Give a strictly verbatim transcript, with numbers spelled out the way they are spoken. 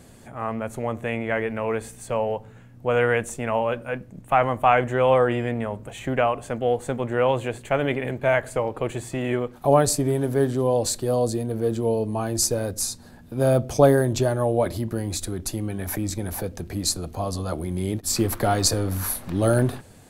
Um, that's the one thing you gotta get noticed. So whether it's, you know, a, a five on five drill or even, you know, a shootout, simple simple drills, just try to make an impact so coaches see you. I want to see the individual skills, the individual mindsets, the player in general, what he brings to a team, and if he's going to fit the piece of the puzzle that we need. See if guys have learned